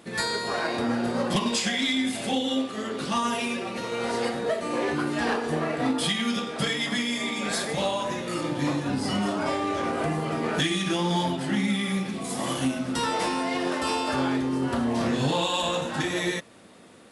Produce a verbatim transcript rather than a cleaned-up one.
Country folk are kind to the baby's father is. They don't redefine what they